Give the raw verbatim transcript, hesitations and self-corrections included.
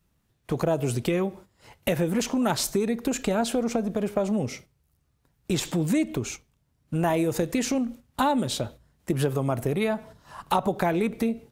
του κράτους δικαίου εφευρίσκουν αστήρικτους και άσφαιρους αντιπερισπασμούς. Η σπουδή τους να υιοθετήσουν άμεσα την ψευδομαρτυρία αποκαλύπτει